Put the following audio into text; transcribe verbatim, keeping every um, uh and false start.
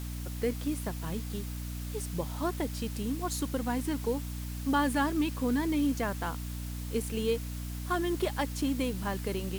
دفتر کی صفائی کی اس بہت اچھی ٹیم اور سپروائزر کو بازار میں کھونا نہیں چاہتا، اس لیے ہم ان کی اچھی دیکھ بھال کریں گے۔